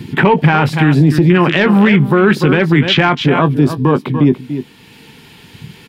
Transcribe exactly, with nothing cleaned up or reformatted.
co-pastors, and he said, you know, every verse of every chapter of this book could be a